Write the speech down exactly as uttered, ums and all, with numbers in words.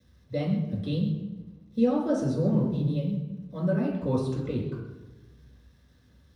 Then, again, he offers his own opinion on the right course to take.